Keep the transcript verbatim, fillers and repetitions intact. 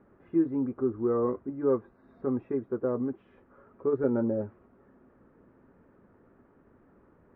fusing because we are you have some shapes that are much closer than the